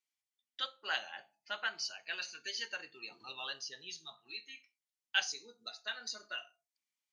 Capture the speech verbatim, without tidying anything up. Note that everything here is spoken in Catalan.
Tot plegat fa pensar que l'estratègia territorial del valencianisme polític ha sigut bastant encertada.